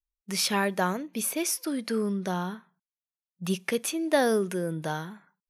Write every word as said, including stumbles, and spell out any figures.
Dışarıdan bir ses duyduğunda, dikkatin dağıldığında